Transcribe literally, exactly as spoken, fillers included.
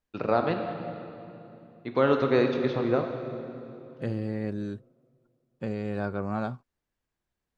El ramen. ¿Y cuál es el otro que he dicho que se me ha olvidado? El, eh, la carbonara.